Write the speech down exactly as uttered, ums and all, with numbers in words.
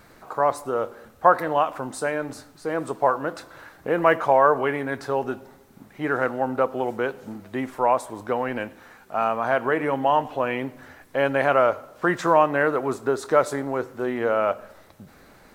across the parking lot from Sam's, Sam's apartment in my car, waiting until the heater had warmed up a little bit and the defrost was going. And um, I had Radio Mom playing, and they had a preacher on there that was discussing with the uh,